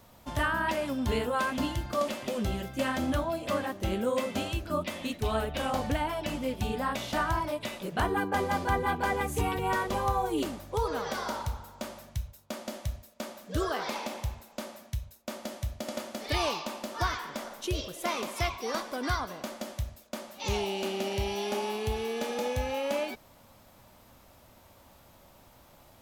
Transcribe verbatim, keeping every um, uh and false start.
Dare un vero amico, unirti a noi, ora te lo dico. I tuoi problemi devi lasciare e balla, balla, balla, balla insieme a noi. Uno, due, tre, quattro, cinque, sei, sette, otto, nove e...